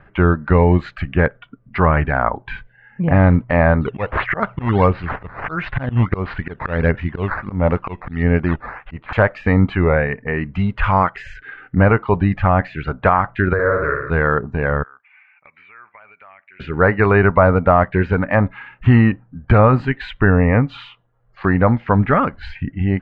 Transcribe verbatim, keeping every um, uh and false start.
goes to get dried out. Yes. And and what struck me was is the first time he goes to get dried out, he goes to the medical community, he checks into a, a detox, medical detox. There's a doctor there. They're they're they're observed by the doctors, they're regulated by the doctors, and, and he does experience freedom from drugs. He, he